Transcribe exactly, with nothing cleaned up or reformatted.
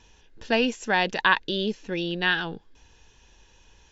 Place red at e three now.